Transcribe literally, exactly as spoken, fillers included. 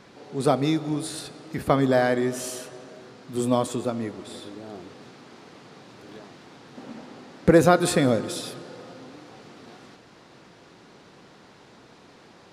os amigos e familiares dos nossos amigos. Prezados senhores,